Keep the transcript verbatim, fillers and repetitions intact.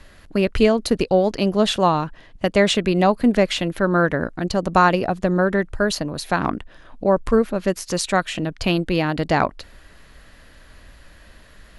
We appealed to the Old English law that there should be no conviction for murder until the body of the murdered person was found, or proof of its destruction obtained beyond a doubt.